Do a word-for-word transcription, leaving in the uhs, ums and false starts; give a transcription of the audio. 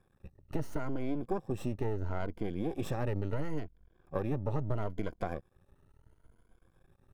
کہ سامعین کو خوشی کے اظہار کے لیے اشارے مل رہے ہیں اور یہ بہت بناوٹی لگتا ہے۔